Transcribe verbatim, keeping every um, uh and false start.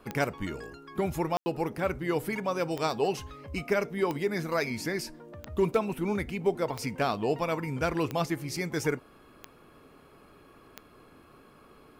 Carpio, conformado por Carpio Firma de Abogados y Carpio Bienes Raíces, contamos con un equipo capacitado para brindar los más eficientes servicios.